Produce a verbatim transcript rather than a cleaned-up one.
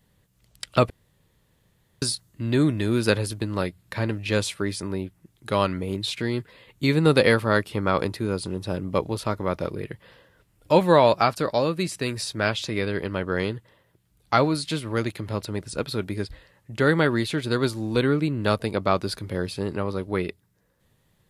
Up is new news that has been like kind of just recently gone mainstream, even though the air fryer came out in two thousand ten, but we'll talk about that later. Overall, after all of these things smashed together in my brain, I was just really compelled to make this episode because during my research, there was literally nothing about this comparison, and I was like, wait,